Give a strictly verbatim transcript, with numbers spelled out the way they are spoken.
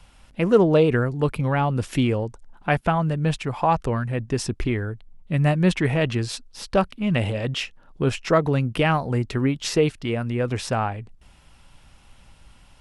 A little later, looking round the field, I found that Mister Hawthorne had disappeared, and that Mister Hedges, stuck in a hedge, was struggling gallantly to reach safety on the other side.